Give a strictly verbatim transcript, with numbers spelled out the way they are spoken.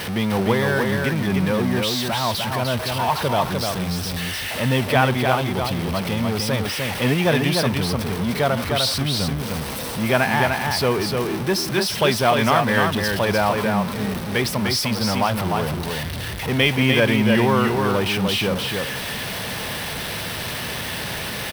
being aware, you're getting to know your spouse, you're going to talk about these things, and they've got to be valuable to you, like Amy was saying. And then you got to do something with them. You got to pursue them. You got to act. So this this plays out in our marriage. It's played out based on the season of life we're in. It may be that in your relationship,